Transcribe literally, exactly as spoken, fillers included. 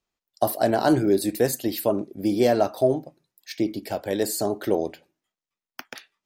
Auf einer Anhöhe südwestlich von Villers-la-Combe steht die Kapelle Saint-Claude.